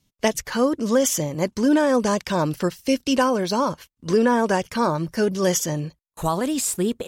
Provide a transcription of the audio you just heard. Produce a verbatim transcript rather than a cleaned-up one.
That's code LISTEN at Blue Nile dot com for fifty dollars off. Blue Nile dot com, code LISTEN. Quality sleep